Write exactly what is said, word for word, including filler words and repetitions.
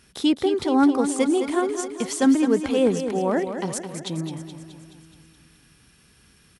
Keep him till Uncle Sidney comes? If somebody would pay his board? Asked Virginia.